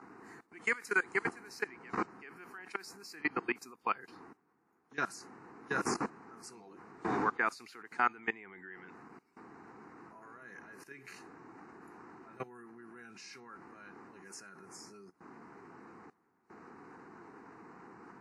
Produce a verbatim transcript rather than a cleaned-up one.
But give it to the give it to the city. Give it, give the franchise to the city. The league to the players. Yes. Yes. Absolutely. We'll work out some sort of condominium agreement. All right. I think I know we we ran short, but like I said, it's. Uh,